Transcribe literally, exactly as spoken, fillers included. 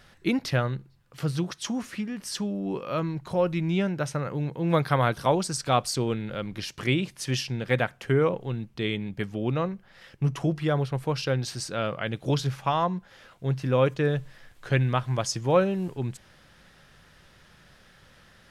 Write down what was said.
intern versucht, zu viel zu ähm, koordinieren, dass dann irgendwann kam halt raus, es gab so ein ähm, Gespräch zwischen Redakteur und den Bewohnern. Nutopia, muss man vorstellen, das ist äh, eine große Farm und die Leute können machen, was sie wollen, um